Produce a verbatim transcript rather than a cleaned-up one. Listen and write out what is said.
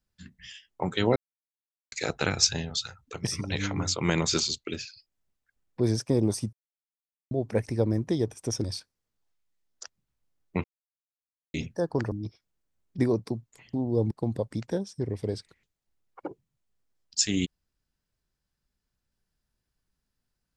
Aunque igual queda atrás, ¿eh? O sea, también maneja Sí, más o menos esos precios. pues es que los sitios prácticamente ya te estás en eso. Mm, Y Papita con rom- Digo, tú, tú am- con papitas y refresco. sí,